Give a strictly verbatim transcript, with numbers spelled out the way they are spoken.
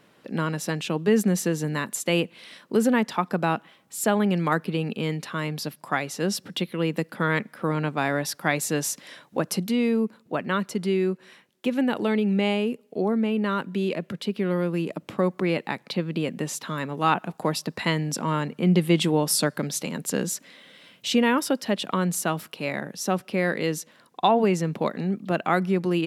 non-essential businesses in that state, Liz and I talk about selling and marketing in times of crisis, particularly the current coronavirus crisis, what to do, what not to do, given that learning may or may not be a particularly appropriate activity at this time. A lot, of course, depends on individual circumstances. She and I also touch on self-care. Self-care is always important, but arguably